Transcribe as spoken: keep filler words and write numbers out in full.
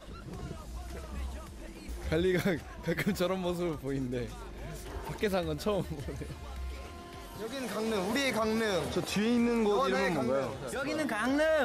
갈리가 가끔 저런 모습을 보이는데 밖에서 한 건 처음 보네요. 여기는 강릉, 우리의 강릉. 저 뒤에 있는 곳 이름은 뭔가요? 여기는 강릉!